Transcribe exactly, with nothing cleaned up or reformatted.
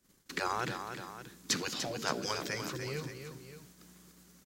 God to withhold that one thing from you?